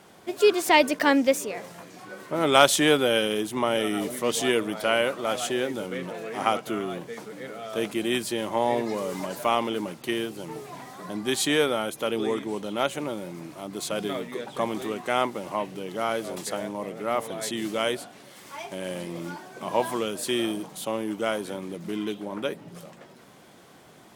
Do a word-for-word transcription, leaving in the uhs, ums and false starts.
Why did you decide to come this year? Well, last year the, is my first year retired. Last year, then I had to take it easy at home with my family, my kids, and and this year I started working with the National, and I decided to come into a camp and help the guys and sign autograph and see you guys, and hopefully see some of you guys in the big league one day.